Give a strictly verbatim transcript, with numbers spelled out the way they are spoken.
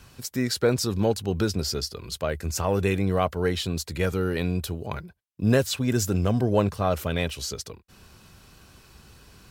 It's the expense of multiple business systems by consolidating your operations together into one. NetSuite is the number one cloud financial system.